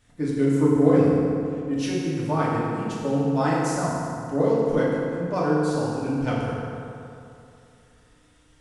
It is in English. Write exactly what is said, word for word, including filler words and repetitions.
is good for broiling. It should be divided, each bone by itself, broiled quick, and buttered, salted, and peppered.